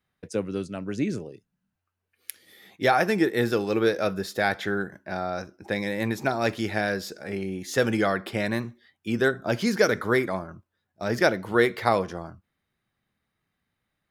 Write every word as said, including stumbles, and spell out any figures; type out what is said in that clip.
gets over those numbers easily. Yeah, I think it is a little bit of the stature uh, thing. And it's not like he has a seventy-yard cannon either. Like, he's got a great arm. Uh, he's got a great college arm.